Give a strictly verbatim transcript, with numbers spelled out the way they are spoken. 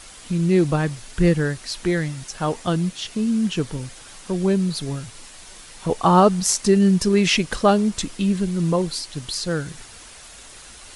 He knew by bitter experience how unchangeable her whims were, how obstinately she clung to even the most absurd.